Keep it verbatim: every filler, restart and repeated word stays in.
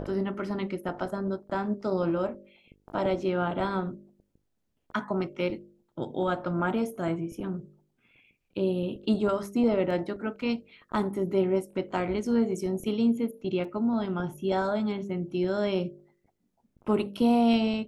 de una persona que está pasando tanto dolor para llevar a, a cometer o, o a tomar esta decisión. Eh, y yo sí, de verdad, yo creo que antes de respetarle su decisión, sí le insistiría como demasiado en el sentido de ¿por qué?